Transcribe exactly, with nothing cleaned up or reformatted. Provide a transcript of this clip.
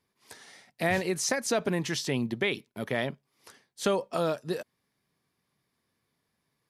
And it sets up an interesting debate, okay? So uh, the,